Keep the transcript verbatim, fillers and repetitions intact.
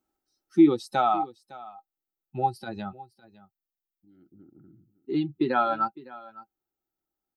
付与したモンスターじゃん。うんうんうん、エンペラーがな